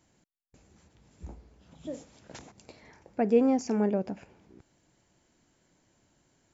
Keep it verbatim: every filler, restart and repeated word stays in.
падение самолетов